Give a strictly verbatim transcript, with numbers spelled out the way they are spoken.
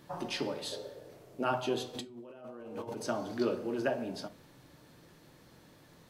the choice, not just do whatever and hope it sounds good. What does that mean?